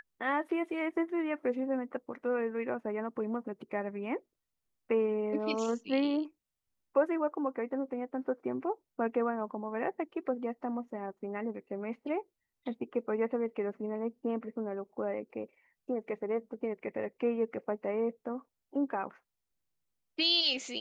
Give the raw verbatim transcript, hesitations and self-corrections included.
Ah, sí, así es. Ese día precisamente por todo el ruido, o sea, ya no pudimos platicar bien. Pero Sí. sí, pues igual como que ahorita no tenía tanto tiempo, porque bueno, como verás aquí, pues ya estamos a finales de semestre, así que pues ya sabes que los finales siempre es una locura de que tienes que hacer esto, tienes que hacer aquello, que falta esto, un caos. Sí, sí,